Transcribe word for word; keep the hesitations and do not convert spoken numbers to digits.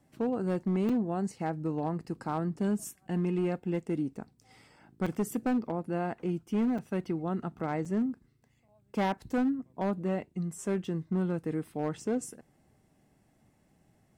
that may once have belonged to Countess Emilia Pleterita, participant of the eighteen thirty-one uprising, captain of the insurgent military forces,